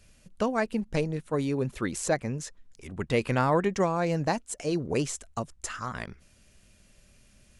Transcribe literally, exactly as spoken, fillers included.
Though I can paint it for you in three seconds, it would take an hour to dry, and that's a waste of time.